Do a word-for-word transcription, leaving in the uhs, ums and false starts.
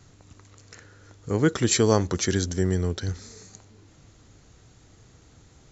выключи лампу через две минуты